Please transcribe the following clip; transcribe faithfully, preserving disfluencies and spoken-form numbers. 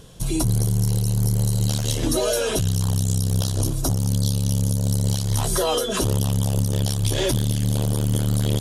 I got it.